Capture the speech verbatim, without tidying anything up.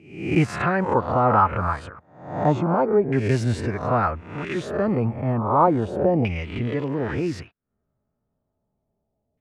It's time for Cloud Optimizer. As you migrate your business to the cloud, what you're spending and why you're spending it can get a little hazy.